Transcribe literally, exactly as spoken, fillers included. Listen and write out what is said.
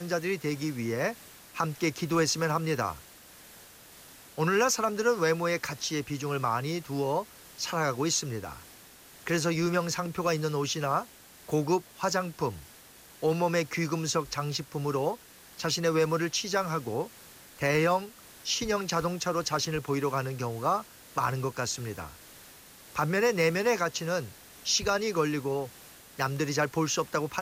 자들이 되기 위해 함께 기도했으면 합니다. 오늘날 사람들은 외모의 가치에 비중을 많이 두어 살아가고 있습니다. 그래서 유명 상표가 있는 옷이나 고급 화장품, 온몸의 귀금속 장식품으로 자신의 외모를 치장하고 대형 신형 자동차로 자신을 보이려고 하는 경우가 많은 것 같습니다. 반면에 내면의 가치는 시간이 걸리고 남들이 잘 볼 수 없다고